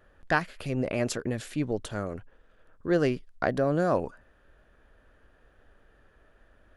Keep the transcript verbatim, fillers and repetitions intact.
Back came the answer in a feeble tone. Really, I don't know.